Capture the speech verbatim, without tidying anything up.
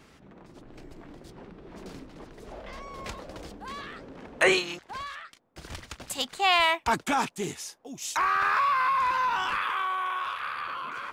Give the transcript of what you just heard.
Hey. Take care. I got this. Oh, shit. Ah!